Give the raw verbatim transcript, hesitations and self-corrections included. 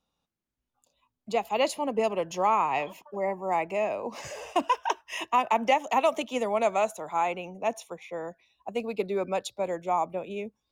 Jeff, I just wanna be able to drive wherever I go. I I'm defi I don't think either one of us are hiding, that's for sure. I think we could do a much better job, don't you?